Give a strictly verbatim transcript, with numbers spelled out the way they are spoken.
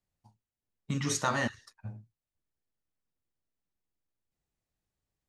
ingiustamente.